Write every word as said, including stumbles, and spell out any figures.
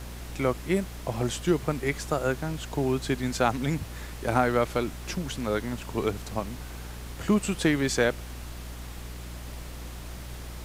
Log ind og hold styr på en ekstra adgangskode til din samling. Jeg har i hvert fald tusind adgangskoder efterhånden. Pluto T V's app.